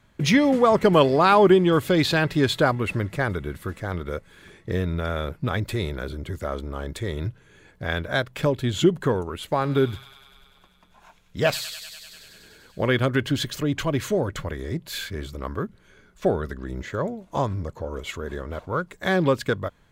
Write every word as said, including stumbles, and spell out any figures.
Would you welcome a loud, in-your-face anti-establishment candidate for Canada in uh, nineteen, as in two thousand nineteen? And at Kelty Zubko responded, yes. one eight hundred two six three two four two eight is the number for The Green Show on the Corus Radio Network. And let's get back.